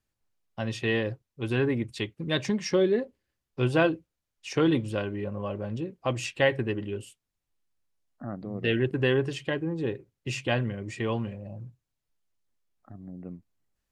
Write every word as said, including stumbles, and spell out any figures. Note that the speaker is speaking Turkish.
Hani şeye özele de gidecektim. Ya çünkü şöyle özel şöyle güzel bir yanı var bence. Abi şikayet edebiliyorsun. Ha, doğru. Devlete devlete şikayet edince iş gelmiyor, bir şey olmuyor yani. Anladım.